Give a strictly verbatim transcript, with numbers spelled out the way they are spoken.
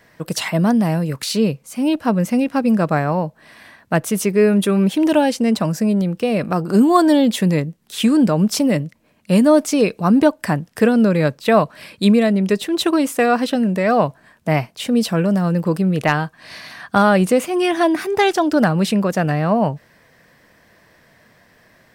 이렇게 잘 맞나요? 역시 생일팝은 생일팝인가 봐요. 마치 지금 좀 힘들어하시는 정승희님께 막 응원을 주는 기운 넘치는 에너지 완벽한 그런 노래였죠. 이미라 님도 춤추고 있어요 하셨는데요. 네, 춤이 절로 나오는 곡입니다. 아, 이제 생일 한 한 달 정도 남으신 거잖아요.